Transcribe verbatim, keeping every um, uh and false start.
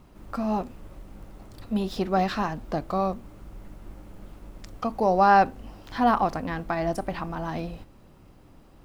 ก็มีคิดไว้ค่ะแต่ก็ก็กลัวว่าถ้าลาออกจากงานไปแล้วจะไปทำอะไร